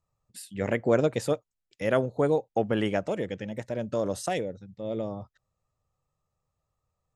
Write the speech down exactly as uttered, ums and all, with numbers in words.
Yo recuerdo que eso era un juego obligatorio, que tenía que estar en todos los cybers, en todos los...